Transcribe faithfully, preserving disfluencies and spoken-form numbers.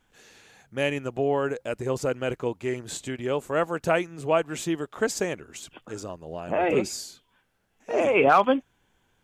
Manning the board at the Hillside Medical Games Studio, Forever Titans wide receiver Chris Sanders is on the line hey. with us. Hey, Alvin.